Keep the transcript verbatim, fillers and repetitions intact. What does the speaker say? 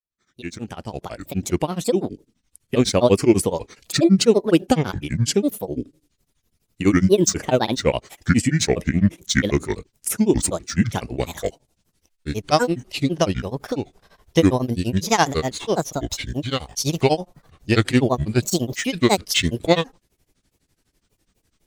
已经达到百分之八十五。要小厕所真正为大民生服务。有人因此开玩笑，给徐小平起了个厕所局长的外号。每当听到游客对我们宁夏的厕所评价极高，也给我们的景区的景观